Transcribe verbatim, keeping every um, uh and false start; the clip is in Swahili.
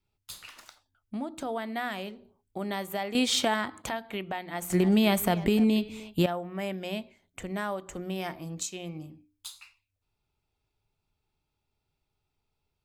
Mto wa Nile unazalisha takriban asilimia sabini ya umeme tunaotumia nchini.